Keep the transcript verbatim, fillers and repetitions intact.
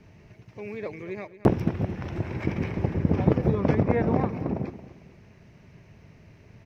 Không huy động được đi Hậu. Đường bên kia đúng không?